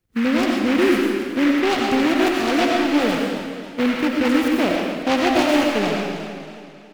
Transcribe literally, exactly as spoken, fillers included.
ᱱᱚᱣᱟ ᱜᱩᱨᱩ ᱩᱱᱠᱩᱣᱟᱜ ᱫᱩᱣᱟᱹᱨ ᱨᱮ ᱟᱞᱚ ᱛᱟᱦᱮᱸ, ᱩᱱᱠᱩ ᱯᱩᱞᱤᱥ ᱠᱚ ᱦᱚᱦᱚ ᱫᱟᱲᱮᱭᱟᱠᱚᱣᱟ ᱾